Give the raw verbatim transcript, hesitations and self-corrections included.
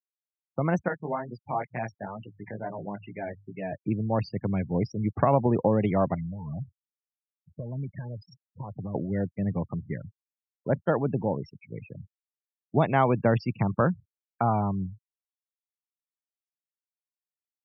So I'm going to start to wind this podcast down just because I don't want you guys to get even more sick of my voice, and you probably already are by now. So let me kind of talk about where it's going to go from here. Let's start with the goalie situation. Went now with Darcy Kuemper. Um,